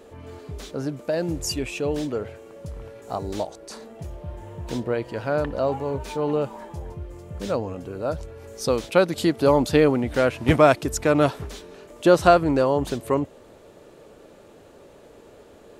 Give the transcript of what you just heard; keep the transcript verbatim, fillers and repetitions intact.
as it bends your shoulder a lot. You can break your hand, elbow, shoulder. You don't want to do that. So try to keep the arms here when you crash on your back. It's kind of just having the arms in front.